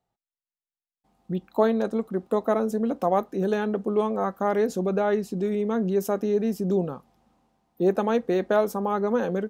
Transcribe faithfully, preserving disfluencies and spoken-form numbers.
Bitcoin ඇතුළු cryptocurrency මිල තවත් ඉහළ යන්න පුළුවන් ආකාරයේ සුබදායී සිදුවීමක් ගිය සතියේදී සිදු වුණා. ඒ තමයි PayPal සමාගම